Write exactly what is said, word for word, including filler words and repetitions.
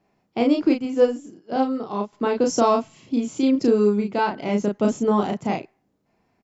Any criticism of Microsoft he seemed to regard as a personal attack